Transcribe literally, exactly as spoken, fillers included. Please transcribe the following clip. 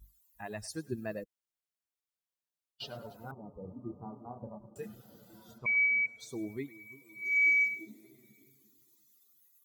à la suite d'une maladie. Changement dans ta vie, des changements drastiques qui t'ont sauvé.